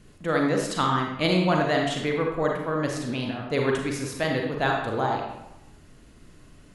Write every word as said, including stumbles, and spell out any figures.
During this time, any one of them should be reported for a misdemeanor. They were to be suspended without delay.